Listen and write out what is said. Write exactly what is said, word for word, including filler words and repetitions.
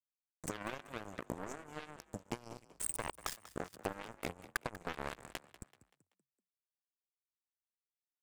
The Reverend William B. Fox was born in Kimberley.